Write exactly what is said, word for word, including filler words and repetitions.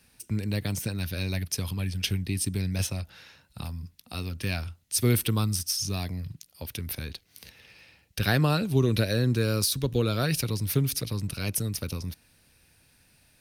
in der ganzen N F L. Da gibt es ja auch immer diesen schönen Dezibelmesser. Ähm, also der zwölfte Mann sozusagen auf dem Feld. Dreimal wurde unter Allen der Super Bowl erreicht, zweitausendfünf, zweitausenddreizehn und zweitausendvierzehn.